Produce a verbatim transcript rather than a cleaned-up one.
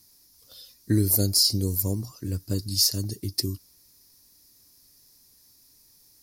Le vingt-six novembre, la palissade était au